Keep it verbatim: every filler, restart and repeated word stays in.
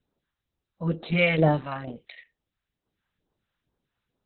O Tälerwald,